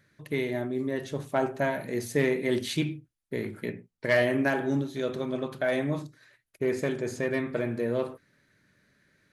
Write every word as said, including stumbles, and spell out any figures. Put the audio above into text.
Que a mí me ha hecho falta ese, el chip que, que traen algunos y otros no lo traemos, que es el de ser emprendedor.